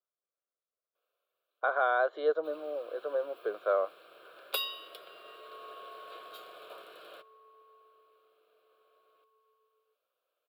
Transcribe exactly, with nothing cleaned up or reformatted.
Ajá, sí, eso mismo, eso mismo pensaba.